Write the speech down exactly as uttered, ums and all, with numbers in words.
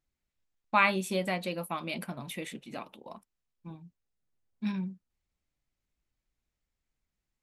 花一些在这个方面可能确实比较多。嗯嗯。